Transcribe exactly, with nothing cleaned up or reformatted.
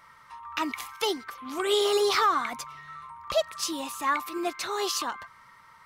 and think really hard. Picture yourself in the toy shop.